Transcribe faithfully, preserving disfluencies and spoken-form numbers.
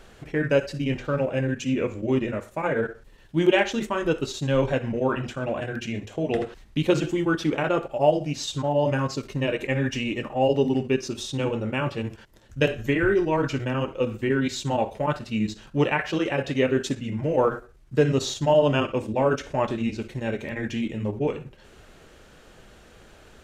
compared that to the internal energy of wood in a fire, we would actually find that the snow had more internal energy in total, because if we were to add up all the small amounts of kinetic energy in all the little bits of snow in the mountain, that very large amount of very small quantities would actually add together to be more than the small amount of large quantities of kinetic energy in the wood.